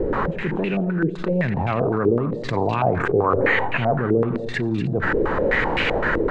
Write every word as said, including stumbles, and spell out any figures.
but they don't understand how it relates to life or how it relates to the